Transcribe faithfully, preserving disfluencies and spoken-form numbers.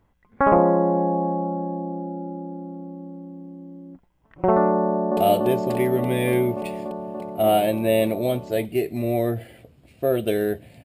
Uh, this will be removed, uh, and then once I get more further,